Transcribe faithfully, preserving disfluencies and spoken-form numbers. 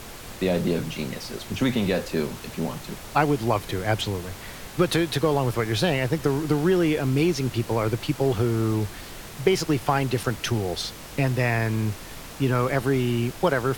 the idea of genius is, which we can get to if you want to. I would love to, absolutely. But to, to go along with what you're saying, I think the the really amazing people are the people who basically find different tools and then, you know, every, whatever,